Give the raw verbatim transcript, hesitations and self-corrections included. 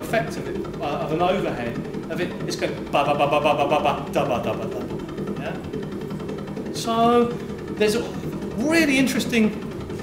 effect of it, uh, of an overhead of it, it's going ba ba ba ba ba ba ba ba da ba da ba da. Yeah. So there's a really interesting